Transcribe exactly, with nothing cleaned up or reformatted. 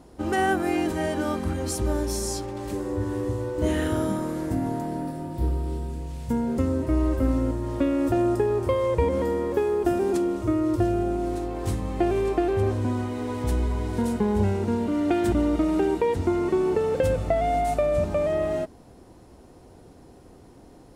Merry little Christmas now.